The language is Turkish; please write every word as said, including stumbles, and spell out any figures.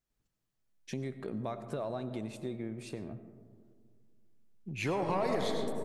Çünkü baktığı alan genişliyor gibi bir şey mi? Yo hayır.